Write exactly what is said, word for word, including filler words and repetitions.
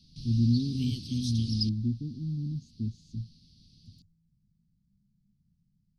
ed il loro seno araldico la luna stessa.